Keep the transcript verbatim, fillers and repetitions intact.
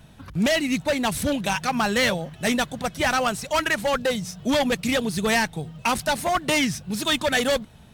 Meli ilikuwa inafunga kama leo na inakupatia allowance only four days. Uwe umekiria mzigo yako. After four days mzigo iko Nairobi.